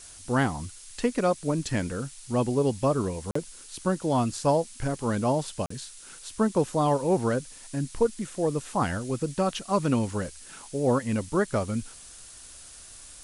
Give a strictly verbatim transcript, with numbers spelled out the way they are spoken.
Brown. Take it up when tender, rub a little butter over it, sprinkle on salt, pepper, and allspice, sprinkle flour over it, and put before the fire with a Dutch oven over it, or in a brick oven